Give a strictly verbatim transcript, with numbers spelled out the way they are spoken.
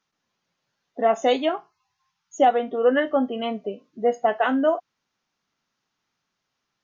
Tras ello, se aventuró en el continente, destacando